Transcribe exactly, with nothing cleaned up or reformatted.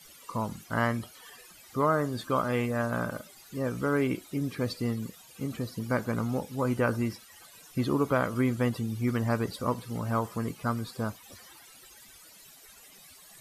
com, and Brian's got a uh, yeah very interesting interesting background, and what what he does is he's all about reinventing human habits for optimal health when it comes to